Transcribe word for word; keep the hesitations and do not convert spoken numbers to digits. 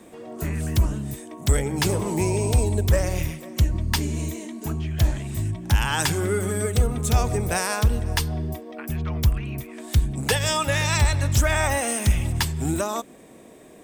Bring him in the back. I heard him talking about it. I just don't believe it. Down at the track, Lord.